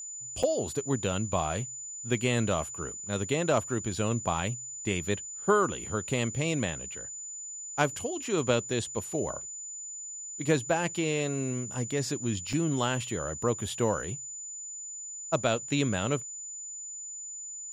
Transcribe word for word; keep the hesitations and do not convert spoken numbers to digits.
polls that were done by the Gandalf Group. Now, the Gandalf Group is owned by David Hurley, her campaign manager. I've told you about this before because back in, I guess it was June last year, I broke a story about the amount of